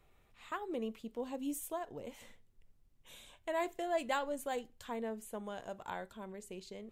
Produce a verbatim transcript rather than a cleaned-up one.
how many people have you slept with? And I feel like that was like kind of somewhat of our conversation.